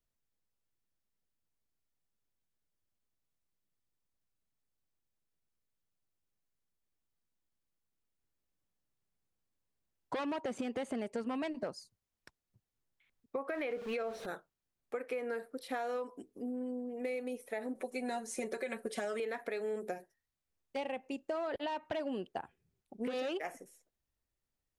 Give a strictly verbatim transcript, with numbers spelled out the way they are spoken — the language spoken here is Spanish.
¿Cómo te sientes en estos momentos? Poco nerviosa, porque no he escuchado, mm, me, me distraes un poquito, no, siento que no he escuchado bien las preguntas. Te repito la pregunta, ¿ok? Muchas gracias.